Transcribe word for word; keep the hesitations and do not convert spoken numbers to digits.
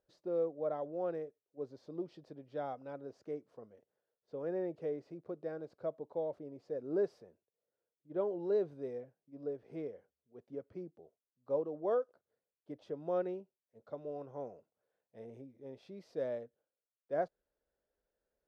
understood what I wanted was a solution to the job, not an escape from it. So in any case, he put down his cup of coffee and he said, listen, you don't live there, you live here with your people. Go to work, get your money, and come on home. And he and she said, that's